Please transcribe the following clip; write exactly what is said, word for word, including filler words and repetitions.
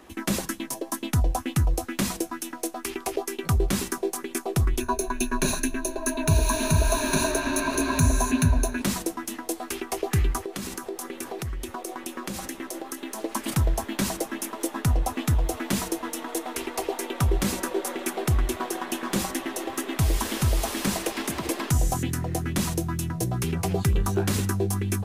Selesai.